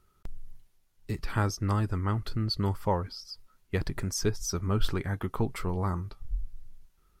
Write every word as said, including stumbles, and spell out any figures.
It has neither mountains nor forests, yet it consists of mostly agricultural land.